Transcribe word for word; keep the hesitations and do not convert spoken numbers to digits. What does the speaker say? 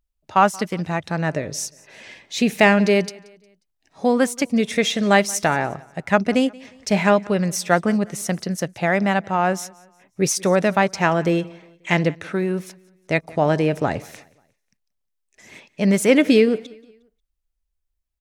positive impact on others. She founded Holistic Nutrition Lifestyle, a company to help women struggling with the symptoms of perimenopause restore their vitality and improve their quality of life. In this interview,